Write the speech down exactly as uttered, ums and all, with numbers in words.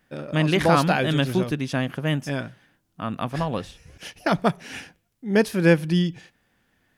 Uh, mijn lichaam en mijn voeten die zijn gewend ja. aan, aan van alles. Ja, maar Medvedev die